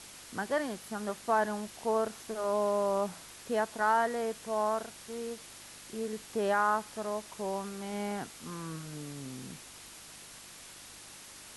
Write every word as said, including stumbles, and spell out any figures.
Magari iniziando a fare un corso teatrale, porti il teatro come, mm,